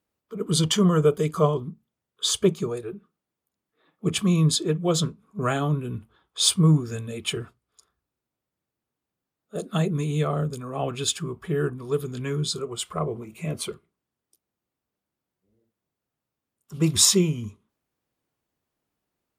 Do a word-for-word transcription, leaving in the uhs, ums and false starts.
but it was a tumor that they called spiculated, which means it wasn't round and smooth in nature. That night in the E R, the neurologist who appeared delivered the news that it was probably cancer. The big C